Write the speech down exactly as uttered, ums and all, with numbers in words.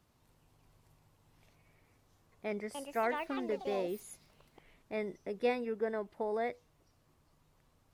and just, and just start, start from the base. base and again you're gonna pull it